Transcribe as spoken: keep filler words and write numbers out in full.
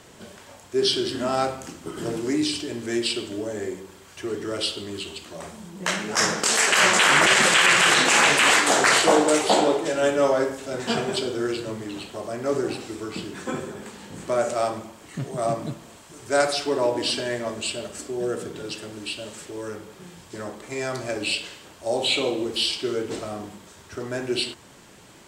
This is not the least invasive way to address the measles problem. So let's look, and I know I, I think someone said there is no measles problem. I know there's diversity, but um, um, that's what I'll be saying on the Senate floor if it does come to the Senate floor. And you know, Pam has also withstood um, tremendous